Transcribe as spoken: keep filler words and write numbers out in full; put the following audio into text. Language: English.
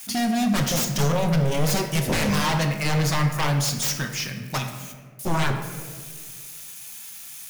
T V, but just don't even use it if you have an Amazon Prime subscription, like for